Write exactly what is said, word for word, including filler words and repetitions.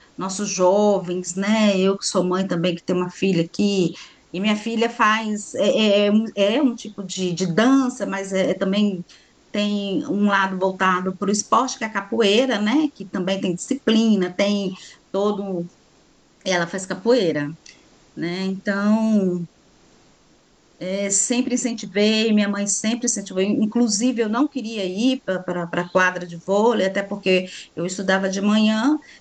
nossos jovens, né? Eu que sou mãe também, que tenho uma filha aqui, e minha filha faz, é, é, um é um tipo de, de dança, mas é, é também tem um lado voltado para o esporte, que é a capoeira, né? Que também tem disciplina, tem todo. Ela faz capoeira, né? Então, é, sempre incentivei, minha mãe sempre incentivou, inclusive eu não queria ir para a quadra de vôlei, até porque eu estudava de manhã,